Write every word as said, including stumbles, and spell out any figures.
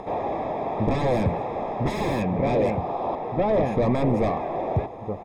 Brian, Brian, Brian, Brian, Brian. Menza.